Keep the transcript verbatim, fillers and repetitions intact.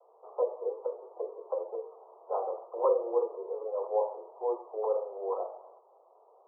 Essentially, essentially take the temperature down to boiling water, keeping it in a water, towards boiling water.